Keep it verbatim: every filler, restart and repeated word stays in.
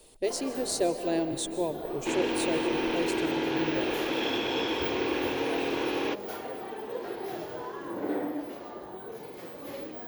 Bessie herself lay on a squab or short sofa placed under the window.